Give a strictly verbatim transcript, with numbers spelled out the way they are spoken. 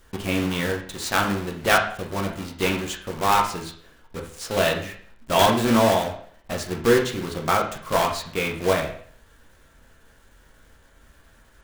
came near to sounding the depth of one of these dangerous crevasses with sledge, dogs and all, as the bridge he was about to cross gave way.